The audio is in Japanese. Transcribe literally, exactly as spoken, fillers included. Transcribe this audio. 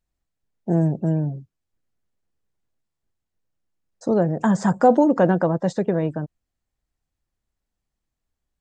うんうん。そうだね。あ、サッカーボールかなんか渡しとけばいいかな。